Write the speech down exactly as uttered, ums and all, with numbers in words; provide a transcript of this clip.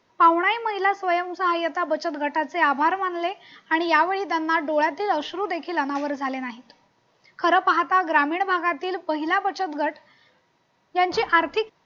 पावणाई महिला स्वयंसहाय्यता बचत गटाचे आभार मानले आणि यावेळी त्यांना डोळ्यातील अश्रू देखील अनावर झाले नाहीत. खरं पाहता ग्रामीण भागातील महिला बचत गट यांची आर्थिक